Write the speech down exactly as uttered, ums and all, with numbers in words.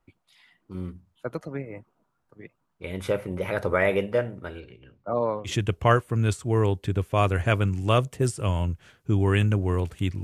مم. فده طبيعي يعني. طبيعي. يعني انت شايف ان دي حاجه طبيعيه جدا؟ مال... اه You should depart from this world to the Father. Heaven loved his own who were in the world. He